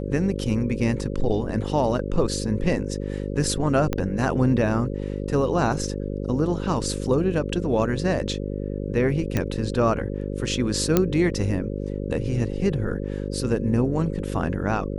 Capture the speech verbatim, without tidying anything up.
Then the king began to pull and haul at posts and pins, this one up and that one down, till at last a little house floated up to the water's edge. There he kept his daughter, for she was so dear to him that he had hid her so that no one could find her out.